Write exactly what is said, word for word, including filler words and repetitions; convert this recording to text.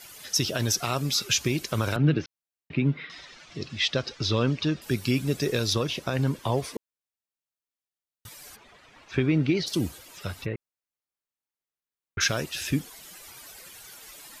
sich eines Abends spät am Rande des ging, der die Stadt säumte, begegnete er solch einem Auf. »Für wen gehst du?« fragte er. »Bescheid, füg